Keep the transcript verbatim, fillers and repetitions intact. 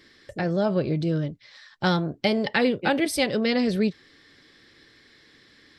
I love what you're doing. Um, and I understand Umena has reached